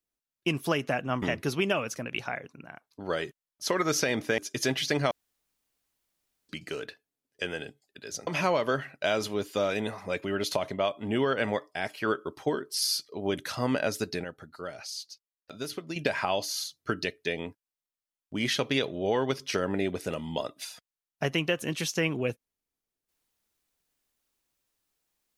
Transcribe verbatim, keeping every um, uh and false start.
inflate that number head, because we know it's going to be higher than that. Right. Sort of the same thing. It's, it's interesting how be good and then it, it isn't. Um, however, as with, uh, you know, like we were just talking about, newer and more accurate reports would come as the dinner progressed. This would lead to House predicting, we shall be at war with Germany within a month. I think that's interesting with